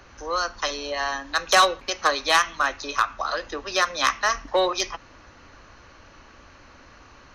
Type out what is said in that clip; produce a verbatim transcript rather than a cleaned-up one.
của thầy Nam Châu. Cái thời gian mà chị học ở trường Phú Giang nhạc á, cô với thầy